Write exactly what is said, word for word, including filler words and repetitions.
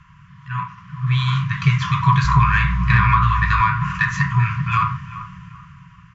you know, we, the kids, would go to school, right? We can have a mother with the one that's at home alone.